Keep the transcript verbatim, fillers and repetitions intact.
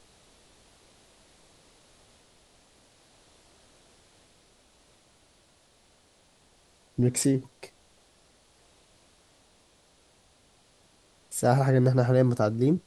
المكسيك. بس أحلى حاجة إن احنا حاليا متعادلين.